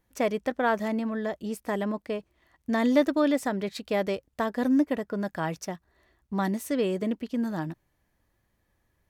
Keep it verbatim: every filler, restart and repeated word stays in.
ചരിത്രപ്രാധാന്യമുള്ള ഈ സ്ഥലമൊക്കെ നല്ലതുപോലെ സംരക്ഷിക്കാതെ തകർന്ന് കിടക്കുന്ന കാഴ്ച്ച മനസ്സ് വേദനിപ്പിക്കുന്നതാണ്.